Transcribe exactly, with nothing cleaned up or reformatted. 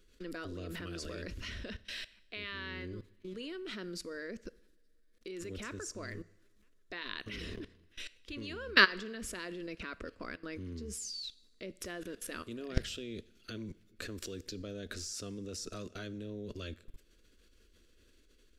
about Liam Hemsworth. Liam. And mm-hmm. Liam Hemsworth is What's a Capricorn. Bad. Mm. Can mm. you imagine a Sag and a Capricorn? Like, mm. just, it doesn't sound You know, good. Actually, I'm conflicted by that because some of this, I, I know, like,